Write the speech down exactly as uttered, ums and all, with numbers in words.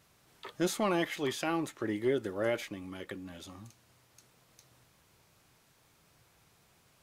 This one actually sounds pretty good, the ratcheting mechanism.